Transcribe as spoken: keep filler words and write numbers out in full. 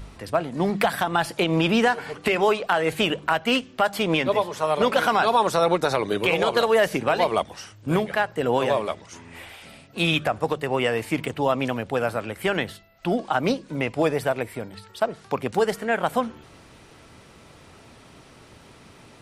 ¿vale? Nunca jamás en mi vida te voy a decir a ti, Pachi, mientes. No vamos a dar Nunca jamás. No vamos a dar vueltas a lo mismo. Que no, no te lo voy a decir, ¿vale? No hablamos. Venga. Nunca te lo voy no a decir. hablamos. Y tampoco te voy a decir que tú a mí no me puedas dar lecciones. Tú a mí me puedes dar lecciones, ¿sabes? Porque puedes tener razón.